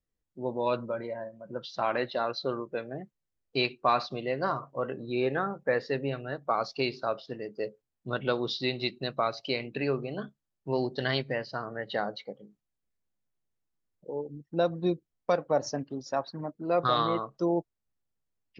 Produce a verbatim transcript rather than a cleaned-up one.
वो बहुत बढ़िया है, मतलब साढ़े चार सौ रुपये में एक पास मिलेगा। और ये ना पैसे भी हमें पास के हिसाब से लेते, मतलब उस दिन जितने पास की एंट्री होगी ना, वो उतना ही पैसा हमें चार्ज करेंगे। तो मतलब पर पर्सन के हिसाब से, मतलब हमें हाँ। तो